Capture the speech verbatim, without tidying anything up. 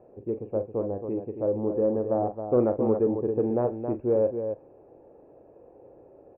یک کشور سنتی، کشور مدرن و سنت مدرنیته چه نقشی توی